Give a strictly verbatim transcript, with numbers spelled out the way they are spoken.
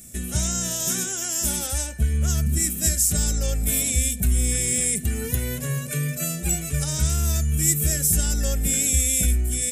Απ' τη Θεσσαλονίκη, απ' τη Θεσσαλονίκη.